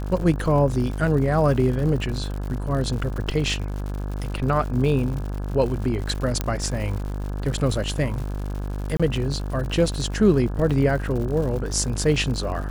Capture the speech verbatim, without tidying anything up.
What we call the unreality of images requires interpretation. It cannot mean what would be expressed by saying, "There's no such thing." Images are just as truly part of the actual world as sensations are.